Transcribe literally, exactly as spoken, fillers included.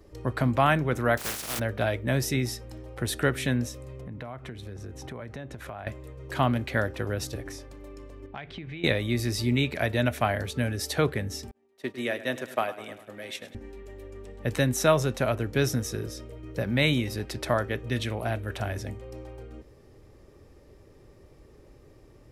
were combined with records on their diagnoses, prescriptions, and doctor's visits to identify common characteristics. IQVIA uses unique identifiers known as tokens to de-identify the information. It then sells it to other businesses that may use it to target digital advertising.